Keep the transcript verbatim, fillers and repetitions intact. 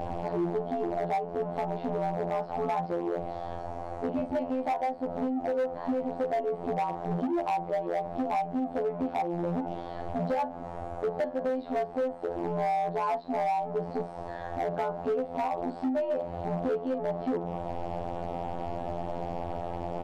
होना चाहिए। तो जिसमें केस आता है सुप्रीम कोर्ट में सबसे पहले इसकी बात की आरटीआई एक्ट की नाइनटीन सेवेंटी फाइव में, जब उत्तर प्रदेश वर्सेस राज नारायण जस्टिस का केस था, उसमें के के मैथ्यू